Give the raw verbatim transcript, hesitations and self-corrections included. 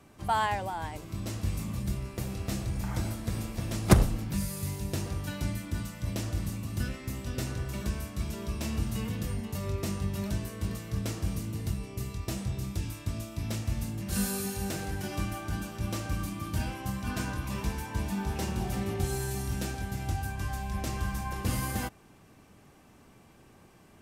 Fire line.